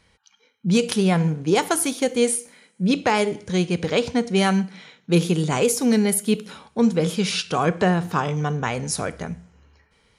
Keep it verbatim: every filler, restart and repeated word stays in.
Wir klären, wer versichert ist, wie Beiträge berechnet werden, welche Leistungen es gibt und welche Stolperfallen man meiden sollte.